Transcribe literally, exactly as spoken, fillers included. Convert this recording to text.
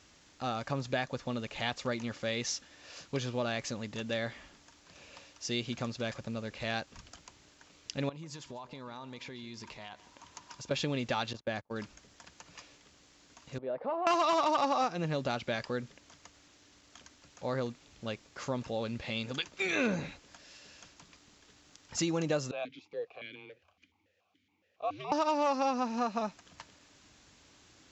uh, comes back with one of the cats right in your face, which is what I accidentally did there. See, he comes back with another cat. And when he's just walking around, make sure you use a cat, especially when he dodges backward. He'll be like, ah, and then he'll dodge backward. Or he'll, like, crumple in pain. He'll be, ugh. See, when he does that, just throw a cat at him. Ah,